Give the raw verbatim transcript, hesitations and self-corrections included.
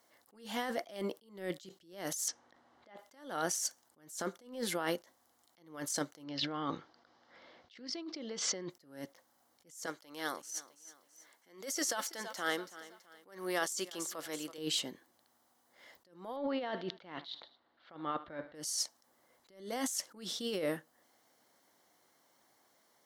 We have an inner G P S that tells us when something is right and when something is wrong. Choosing to listen to it is something else. And this is oftentimes when we are seeking for validation. The more we are detached from our purpose, the less we hear